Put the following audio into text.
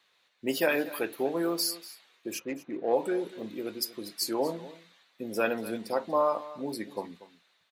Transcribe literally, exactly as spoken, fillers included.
Michael Praetorius beschrieb die Orgel und ihre Disposition in seinem Syntagma musicum.